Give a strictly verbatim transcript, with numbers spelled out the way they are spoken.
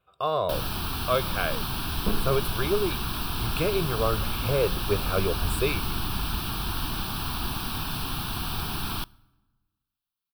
Oh, okay. So it's really, you get in your own head with how you're perceived.